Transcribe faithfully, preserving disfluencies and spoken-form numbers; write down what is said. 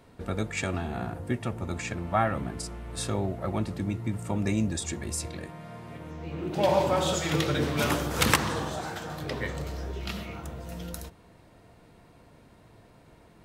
Production, uh, virtual production environments. So I wanted to meet people from the industry, basically. Okay.